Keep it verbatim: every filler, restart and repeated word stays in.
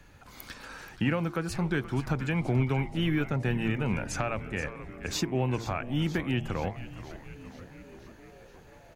일 라운드까지 선두에 두 타 뒤진 공동 이 위였던 데니엘은 사 랍게 십오 언더파 이백일 타로